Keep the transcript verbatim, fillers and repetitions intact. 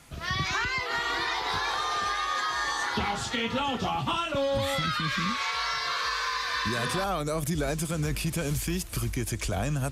Das geht lauter. Hallo! Ja klar, und auch die Leiterin der Kita in Vicht, Brigitte Klein, hat